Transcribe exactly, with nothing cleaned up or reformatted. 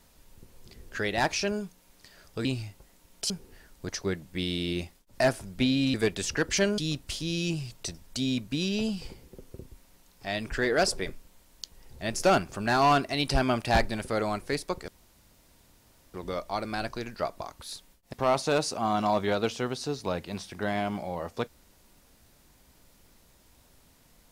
Create action. Which would be F B the description, D P to D B, and create recipe. And it's done. From now on, anytime I'm tagged in a photo on Facebook, it'll go automatically to Dropbox. The process on all of your other services like Instagram or Flickr.